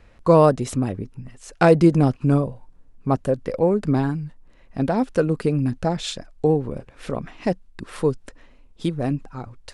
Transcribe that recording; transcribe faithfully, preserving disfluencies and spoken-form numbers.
God is my witness, I did not know, muttered the old man, and after looking Natasha over from head to foot, he went out.